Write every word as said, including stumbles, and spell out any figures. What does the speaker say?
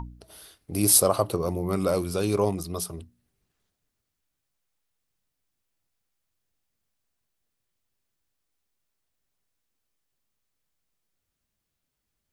دي الصراحة بتبقى مملة أوي زي رامز مثلا.